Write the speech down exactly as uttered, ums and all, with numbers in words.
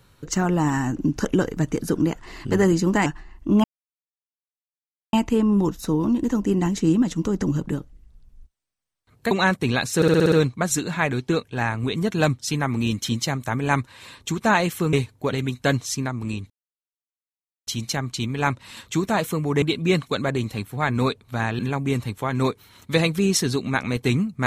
cho là thuận lợi và tiện dụng đấy ạ. Bây giờ thì chúng ta nghe, nghe thêm một số những cái thông tin đáng chú ý mà chúng tôi tổng hợp được. Công an tỉnh Lạng Sơn bắt giữ hai đối tượng là Nguyễn Nhất Lâm sinh năm một nghìn chín trăm tám mươi lăm, trú tại phường Đề, quận Lê Minh Tân sinh năm một nghìn chín trăm chín mươi lăm, trú tại phường Bồ Đề, Điện Biên, quận Ba Đình, thành phố Hà Nội và Long Biên, thành phố Hà Nội về hành vi sử dụng mạng máy tính, mạng